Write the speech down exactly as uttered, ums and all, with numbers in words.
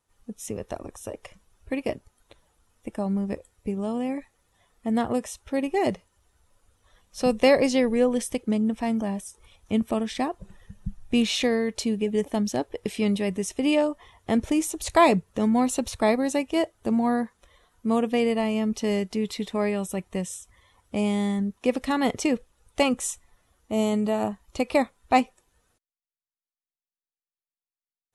Let's see what that looks like. Pretty good. I think I'll move it below there. And that looks pretty good. So there is your realistic magnifying glass in Photoshop. Be sure to give it a thumbs up if you enjoyed this video, and please subscribe. The more subscribers I get, the more motivated I am to do tutorials like this. And give a comment too. Thanks, and uh, take care. Bye.